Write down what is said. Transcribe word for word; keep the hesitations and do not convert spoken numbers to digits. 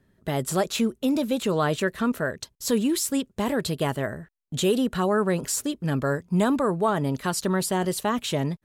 Beds let you individualize your comfort, so you sleep better together. J D Power ranks Sleep Number number one in customer satisfaction